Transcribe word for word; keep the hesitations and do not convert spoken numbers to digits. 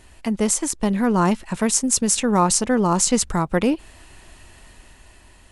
And this has been her life ever since Mister Rossiter lost his property?